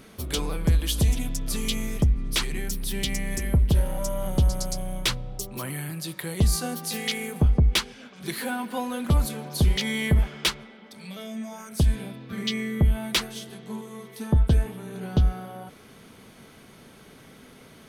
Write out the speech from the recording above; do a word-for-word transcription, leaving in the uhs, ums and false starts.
В голове лишь тирип-тирип, тирип-тирип, да. Моя индика и сатива, вдыхаю полной грудью тебя. Ты моя терапия, каждый будто первый раз.